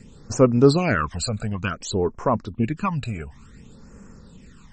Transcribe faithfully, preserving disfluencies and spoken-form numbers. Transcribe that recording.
A sudden desire for something of that sort prompted me to come to you.